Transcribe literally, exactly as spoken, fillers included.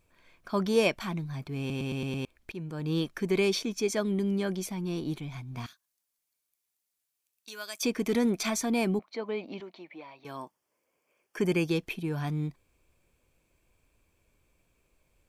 거기에 반응하되 빈번히 그들의 실제적 능력 이상의 일을 한다. 이와 같이 그들은 자선의 목적을 이루기 위하여 그들에게 필요한